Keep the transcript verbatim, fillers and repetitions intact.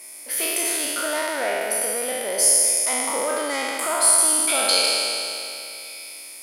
effectively collaborate with developers and coordinate cross-team projects.